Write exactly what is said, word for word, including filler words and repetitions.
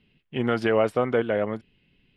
y nos llevó hasta donde le habíamos